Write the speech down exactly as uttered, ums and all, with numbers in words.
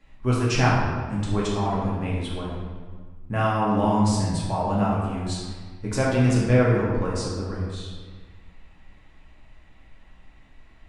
It was the chapel into which Otto had made his way, now long since fallen out of use, excepting as a burial place of the race.